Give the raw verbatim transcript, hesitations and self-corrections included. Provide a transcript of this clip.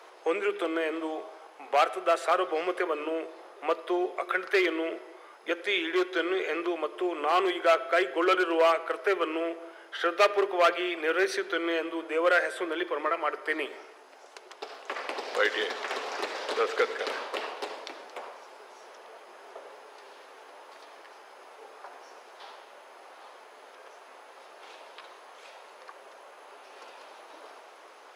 ಹೊಂದಿರುತ್ತೇನೆ ಎಂದು ಭಾರತದ ಸಾರ್ವಭೌಮತೆಯನ್ನು ಮತ್ತು ಅಖಂಡತೆಯನ್ನು ಎತ್ತಿ ಹಿಡಿಯುತ್ತೇನೆ ಎಂದು ಮತ್ತು ನಾನು ಈಗ ಕೈಗೊಳ್ಳಲಿರುವ ಕರ್ತವ್ಯವನ್ನು ಶ್ರದ್ಧಾಪೂರ್ವಕವಾಗಿ ನಿರ್ವಹಿಸುತ್ತೇನೆ ಎಂದು ದೇವರ ಹೆಸರಿನಲ್ಲಿ ಪ್ರಮಾಣ ಮಾಡುತ್ತೇನೆ.